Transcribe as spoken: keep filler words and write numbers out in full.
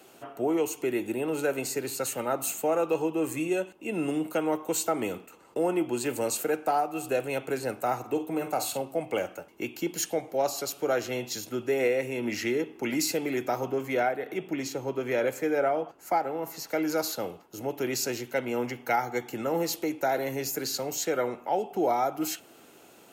Apoio aos peregrinos devem ser estacionados fora da rodovia e nunca no acostamento. Ônibus e vans fretados devem apresentar documentação completa. Equipes compostas por agentes do D R M G, Polícia Militar Rodoviária e Polícia Rodoviária Federal farão a fiscalização. Os motoristas de caminhão de carga que não respeitarem a restrição serão autuados